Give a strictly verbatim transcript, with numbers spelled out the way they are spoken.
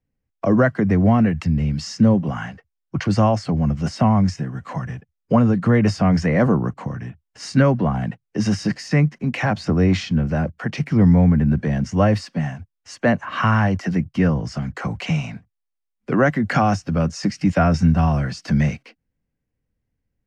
a record they wanted to name Snowblind, which was also one of the songs they recorded, one of the greatest songs they ever recorded. Snowblind is a succinct encapsulation of that particular moment in the band's lifespan, spent high to the gills on cocaine. The record cost about sixty thousand dollars to make.